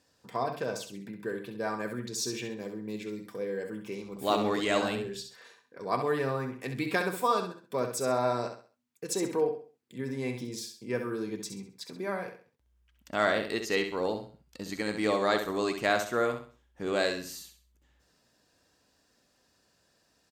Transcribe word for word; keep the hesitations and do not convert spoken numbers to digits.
podcast, we'd be breaking down every decision, every major league player, every game. Would a lot more yelling. Matters. A lot more yelling. And it'd be kind of fun, but uh, it's April. You're the Yankees. You have a really good team. It's going to be all right. All right, it's April. Is it going to be all right for Willie Castro, who has